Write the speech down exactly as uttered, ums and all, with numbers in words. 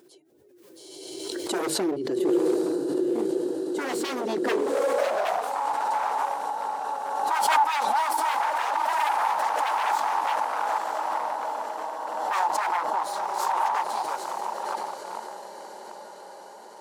就是上帝的救赎，就是上帝更。